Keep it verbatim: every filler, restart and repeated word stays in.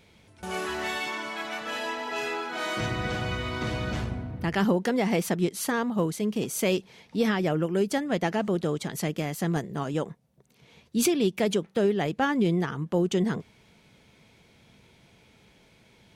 大家好，今日係十月三號星期四，以下由陸女真為大家報道詳細嘅新聞內容。以色列繼續對黎巴嫩南部進行